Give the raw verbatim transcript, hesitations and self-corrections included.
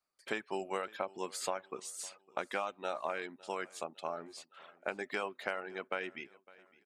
People were a couple of cyclists, a gardener I employed sometimes, and a girl carrying a baby.